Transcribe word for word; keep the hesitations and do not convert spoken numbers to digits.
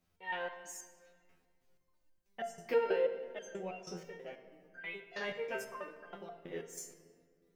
as as good as it was with the dead, right? And I think that's part of the problem is